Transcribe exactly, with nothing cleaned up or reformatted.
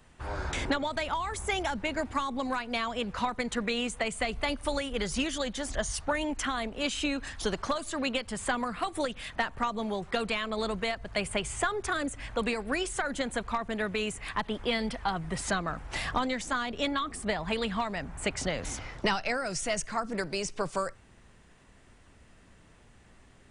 Now, while they are seeing a bigger problem right now in Carpenter Bees, they say thankfully it is usually just a springtime issue. So the closer we get to summer, hopefully that problem will go down a little bit. But they say sometimes there'll be a resurgence of Carpenter Bees at the end of the summer. On your side in Knoxville, Haley Harmon, six News. Now, Arrow says Carpenter Bees prefer